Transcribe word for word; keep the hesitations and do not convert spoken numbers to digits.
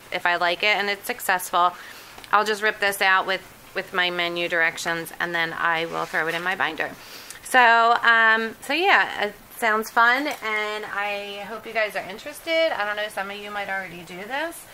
if I like it and it's successful, I'll just rip this out with, with my menu directions, and then I will throw it in my binder. So, um, so yeah, it sounds fun, and I hope you guys are interested. I don't know, some of you might already do this.